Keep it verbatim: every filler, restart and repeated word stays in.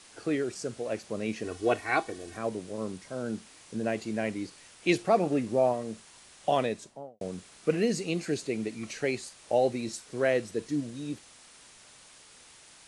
clear, simple explanation of what happened and how the worm turned in the nineteen nineties is probably wrong on its own. But it is interesting that you trace all these threads that do weave